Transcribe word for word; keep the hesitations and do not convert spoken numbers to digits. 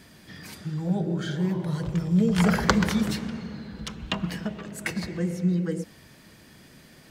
Но уже по одному заходить. Да, скажи, возьми, возьми.